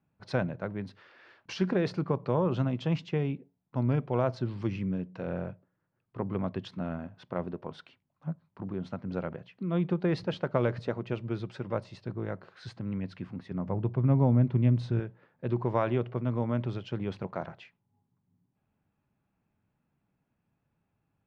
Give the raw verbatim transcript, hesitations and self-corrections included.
ceny. Tak więc przykre jest tylko to, że najczęściej to my, Polacy, wwozimy te problematyczne sprawy do Polski, tak? Próbując na tym zarabiać. No i tutaj jest też taka lekcja, chociażby z obserwacji z tego, jak system niemiecki funkcjonował. Do pewnego momentu Niemcy edukowali, od pewnego momentu zaczęli ostro karać.